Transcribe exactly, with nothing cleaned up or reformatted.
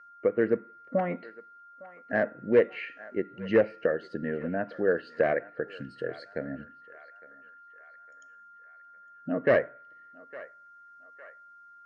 but there's a point at which it just starts to move, and that's where static friction starts to come in. Okay.